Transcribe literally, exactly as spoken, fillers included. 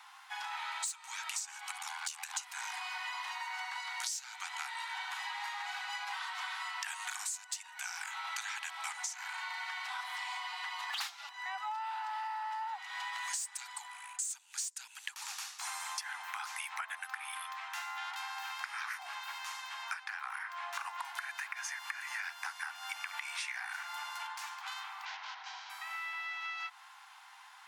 Sebuah kisah tentang cita-cita, persahabatan, dan rasa cinta terhadap bangsa. Mestakum semesta mendukung. Jalan bakti pada negeri. Bravo adalah logo kretek hasil karya tangan Indonesia.